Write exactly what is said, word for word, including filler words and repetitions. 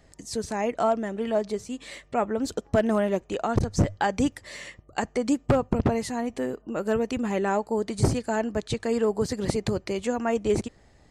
Suicide और memory loss जैसी problems उत्पन्न होने लगती है। और सबसे अधिक अत्यधिक परेशानी तो गर्भवती महिलाओं को होती है, जिसके कारण बच्चे कई रोगों से ग्रसित होते हैं, जो हमारे देश की